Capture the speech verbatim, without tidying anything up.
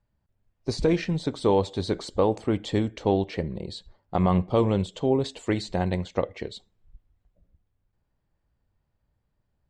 The station's exhaust is expelled through two tall chimneys, among Poland's tallest freestanding structures.